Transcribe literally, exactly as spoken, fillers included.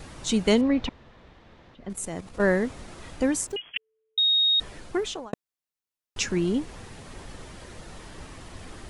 She then returned and said, "Bird, there is still... Where shall I... tree?"